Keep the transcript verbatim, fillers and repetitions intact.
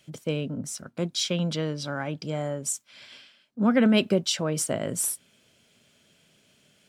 things or good changes or ideas. We're going to make good choices.